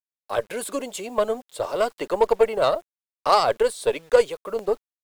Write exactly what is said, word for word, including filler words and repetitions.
address గురించి మనం చాలా తికమక పడినా, ఆ అడ్రస్ సరిగ్గా ఎక్కడుందో